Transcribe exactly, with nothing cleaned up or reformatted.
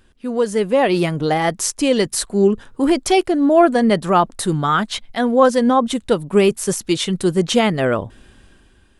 He was a very young lad, still at school, who had taken more than a drop too much and was an object of great suspicion to the general.